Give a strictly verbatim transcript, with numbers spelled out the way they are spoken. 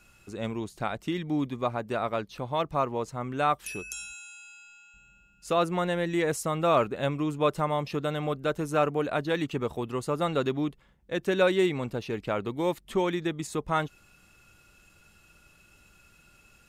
امروز تعطیل بود و حداقل چهار پرواز هم لغو شد. سازمان ملی استاندارد امروز با تمام شدن مدت ضرب الاجلی که به خودروسازان داده بود، اطلاعیه‌ای منتشر کرد و گفت تولید بیست و پنج